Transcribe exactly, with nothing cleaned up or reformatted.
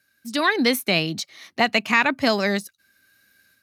It's during this stage that the caterpillars